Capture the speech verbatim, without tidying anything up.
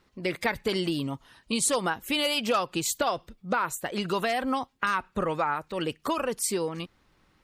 del cartellino. Insomma, fine dei giochi, stop, basta. Il governo ha approvato le correzioni